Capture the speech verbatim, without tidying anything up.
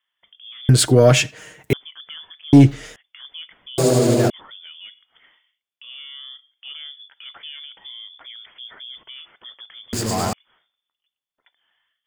squash.